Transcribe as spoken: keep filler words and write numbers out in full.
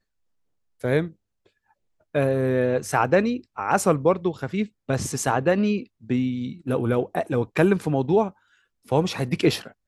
فاهم؟ آه سعدني عسل برضه خفيف، بس سعدني بي لو لو لو اتكلم في موضوع فهو مش هيديك قشره.